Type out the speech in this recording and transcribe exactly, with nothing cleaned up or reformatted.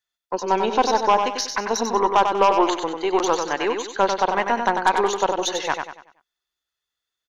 Els mamífers aquàtics han desenvolupat lòbuls contigus als narius que els permeten tancar-los per bussejar.